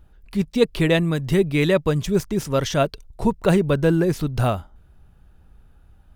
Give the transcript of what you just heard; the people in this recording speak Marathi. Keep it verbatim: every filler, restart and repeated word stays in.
कित्येक खेड्यांमध्ये गेल्या पंचवीस तीस वर्षात खूप काही बदललंय सुद्धा.